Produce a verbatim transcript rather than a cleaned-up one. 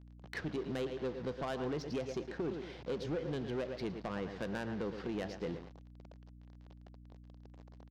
Could it make the, the final list? Yes, it could. It's written and directed by Fernando Frias del